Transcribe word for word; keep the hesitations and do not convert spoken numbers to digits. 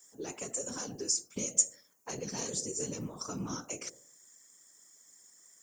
La cathédrale de Split agrège des éléments romains et